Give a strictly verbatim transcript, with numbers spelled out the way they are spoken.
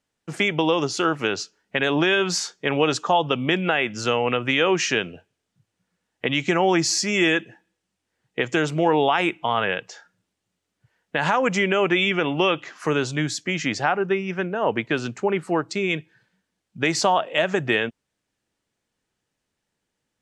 feet below the surface, and it lives in what is called the midnight zone of the ocean. And you can only see it if there's more light on it. Now, how would you know to even look for this new species? How did they even know? Because in twenty fourteen, they saw evidence